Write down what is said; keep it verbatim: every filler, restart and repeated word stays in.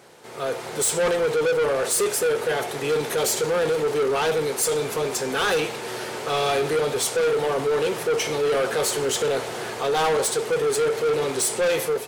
Uh, this morning we'll deliver our sixth aircraft to the end customer, and it will be arriving at Sun and Fun tonight uh, and be on display tomorrow morning. Fortunately, our customer is going to allow us to put his airplane on display for a few